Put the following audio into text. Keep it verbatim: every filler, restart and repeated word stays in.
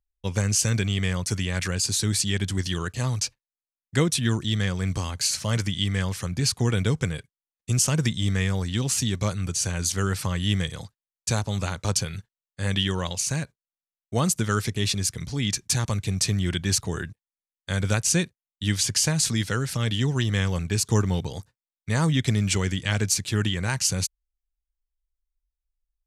Then send an email to the address associated with your account. Go to your email inbox, find the email from Discord and open it. Inside of the email, you'll see a button that says Verify Email. Tap on that button, and you're all set. Once the verification is complete, tap on Continue to Discord. And that's it. You've successfully verified your email on Discord Mobile. Now you can enjoy the added security and access